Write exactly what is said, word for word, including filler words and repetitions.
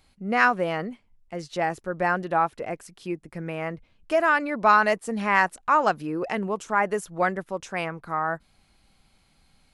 Now then, as Jasper bounded off to execute the command, get on your bonnets and hats, all of you, and we'll try this wonderful tram car.